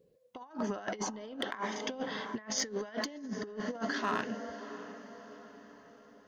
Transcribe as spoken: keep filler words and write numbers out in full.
Bogwa is named after Nasiruddin Bughra Khan.